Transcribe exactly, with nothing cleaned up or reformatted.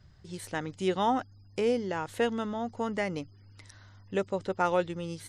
islamique d'Iran est là fermement condamnée. Le porte-parole du ministère